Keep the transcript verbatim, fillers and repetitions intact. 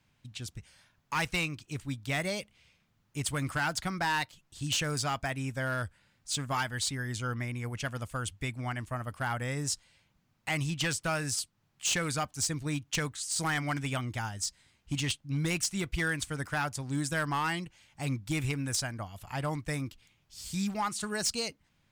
just be, I think if we get it, it's when crowds come back, he shows up at either Survivor Series or Mania, whichever the first big one in front of a crowd is, and he just does, shows up to simply choke slam one of the young guys. He just makes the appearance for the crowd to lose their mind and give him the send-off. I don't think he wants to risk it,